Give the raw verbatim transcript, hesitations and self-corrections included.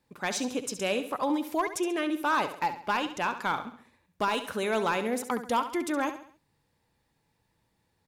Impression kit today for only fourteen ninety-five at Byte dot com. Byte clear aligners are doctor direct.